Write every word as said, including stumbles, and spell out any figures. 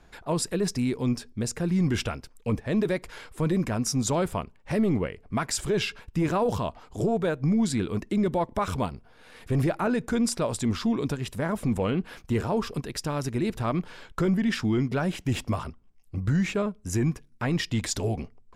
aus L S D und Mescalin bestand. Und Hände weg von den ganzen Säufern. Hemingway, Max Frisch, die Raucher, Robert Musil und Ingeborg Bachmann. Wenn wir alle Künstler aus dem Schulunterricht werfen wollen, die Rausch und Ekstase gelebt haben, können wir die Schulen gleich dicht machen. Bücher sind Einstiegsdrogen.